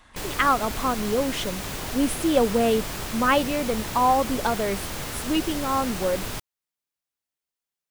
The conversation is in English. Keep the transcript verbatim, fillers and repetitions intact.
Out upon the ocean, we see a wave mightier than all the others, sweeping onward